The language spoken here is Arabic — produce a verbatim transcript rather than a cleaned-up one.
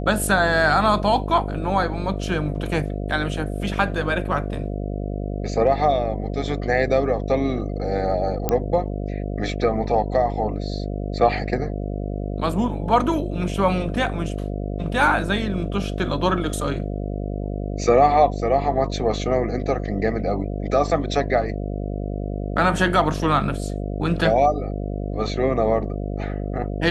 بس آه، انا اتوقع ان هو هيبقى ماتش متكافئ، يعني مش مفيش حد هيبقى راكب على التاني. بصراحة ماتشات نهائي دوري أبطال آه، أوروبا مش بتبقى متوقعة خالص، صح كده؟ مظبوط برضو، ومش هتبقى ممتع مش ممتعه زي ماتشات الادوار الاقصائيه. بصراحة بصراحة ماتش برشلونة والإنتر كان جامد قوي. أنت أصلا بتشجع إيه؟ انا بشجع برشلونه عن نفسي، وانت؟ لا، برشلونة برضه.